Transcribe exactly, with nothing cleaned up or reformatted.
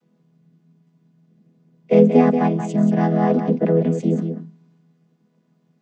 Es de aparición gradual y progresiva.